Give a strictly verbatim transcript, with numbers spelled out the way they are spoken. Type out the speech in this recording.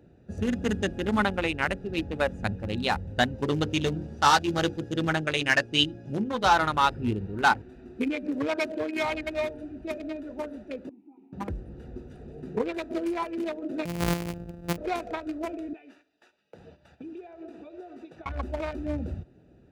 சீர்திருத்த திருமணங்களை நடத்தி வைத்தவர் சங்கரையா. தன் குடும்பத்திலும் சாதி மறுப்பு திருமணங்களை நடத்தி முன்னுதாரணமாக இருந்துள்ளார். இன்னைக்கு உலக தொழிலாளிகளோ உலக தொழிலாளிகளோ இந்தியாவின் போராட்டத்திற்காக போராடினோம்.